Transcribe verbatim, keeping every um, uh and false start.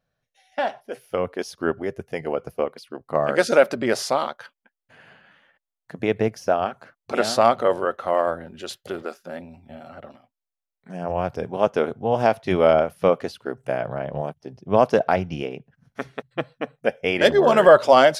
The focus group. We have to think of what the focus group car is. I guess it'd have to be a sock. Could be a big sock. Put yeah. a sock over a car and just do the thing. Yeah, I don't know. Yeah, we'll have to. We'll have to. We'll have to uh, focus group that, right? We'll have to. We'll have to ideate. the Maybe word. One of our clients